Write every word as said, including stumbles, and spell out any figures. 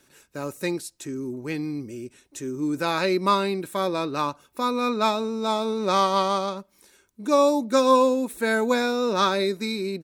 Thou think'st to win me to thy mind, fa-la-la, fa-la-la-la-la. Go, go, farewell, I thee